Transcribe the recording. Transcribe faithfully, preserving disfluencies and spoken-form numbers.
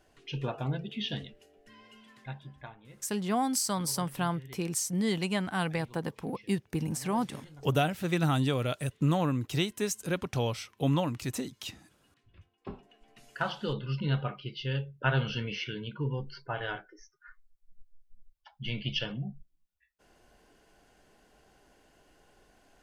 Przeplatane wyciszenie. Axel Jansson som fram tills nyligen arbetade på Utbildningsradion. Och därför ville han göra ett normkritiskt reportage om normkritik. Każdy odróżni na parkiecie parę rzemieślników od pary artystów. Dzięki czemu?